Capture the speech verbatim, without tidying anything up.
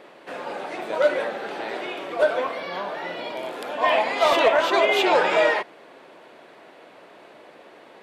Shoot, shoot, shoot.